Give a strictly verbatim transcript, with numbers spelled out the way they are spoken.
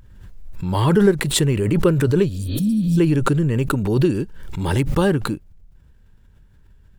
Modular கிச்சனை ready பண்றதுல ஈல இருக்குன்னு நினைக்கும் போது மலைப்பா இருக்கு.